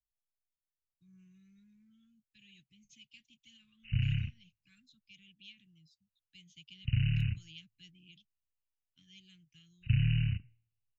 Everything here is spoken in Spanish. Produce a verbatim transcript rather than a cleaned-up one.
Mm, pero yo pensé que a ti te daban un día de descanso, que era el viernes. Pensé que de pronto podías pedir adelantado